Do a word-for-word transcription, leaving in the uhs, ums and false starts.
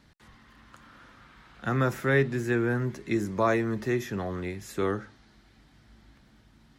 I'm afraid this event is by invitation only, sir.